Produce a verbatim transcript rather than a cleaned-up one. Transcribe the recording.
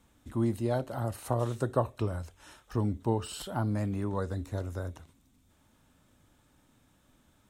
Digwyddiad ar Ffordd y Gogledd rhwng bws a menyw oedd yn cerdded.